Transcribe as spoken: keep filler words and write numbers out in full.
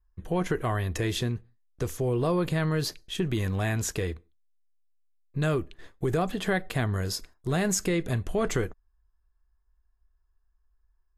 In portrait orientation, the four lower cameras should be in landscape. Note, with Optitrack cameras, landscape and portrait